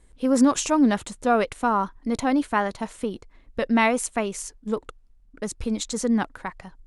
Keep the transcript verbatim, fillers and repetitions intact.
He was not strong enough to throw it far, and it only fell at her feet, but Mary's face looked as pinched as a nutcracker.